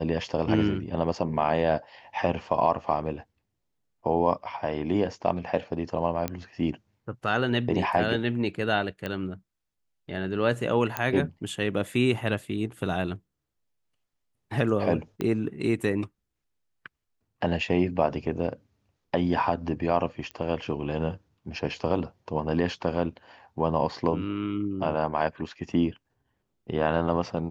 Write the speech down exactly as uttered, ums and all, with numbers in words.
ليه اشتغل حاجه زي امم. دي؟ انا مثلا معايا حرفه اعرف اعملها، هو هي- ليه استعمل الحرفه دي طالما انا معايا فلوس كتير؟ طب تعالى تاني نبني تعالى حاجه. نبني كده على الكلام ده. يعني دلوقتي اول حاجة ابني. مش هيبقى فيه حرفيين في العالم. حلو قوي. حلو. ايه ال... ايه تاني؟ انا شايف بعد كده اي حد بيعرف يشتغل شغلانه مش هيشتغلها. طب انا ليه اشتغل وانا اصلا امم. انا معايا فلوس كتير؟ يعني انا مثلا